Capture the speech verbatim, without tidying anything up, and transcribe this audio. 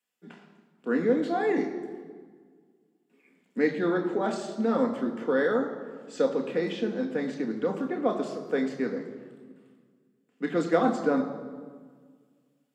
bring you anxiety. Make your requests known through prayer, supplication, and thanksgiving. Don't forget about this Thanksgiving. Because God's done